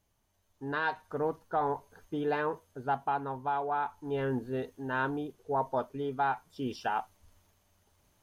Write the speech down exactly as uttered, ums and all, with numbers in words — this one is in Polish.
"Na krótką chwilę zapanowała między nami kłopotliwa cisza."